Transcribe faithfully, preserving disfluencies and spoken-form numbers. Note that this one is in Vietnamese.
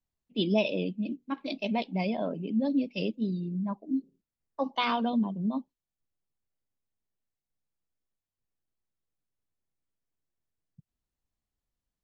tỷ lệ những mắc những cái bệnh đấy ở những nước như thế thì nó cũng không cao đâu mà, đúng không?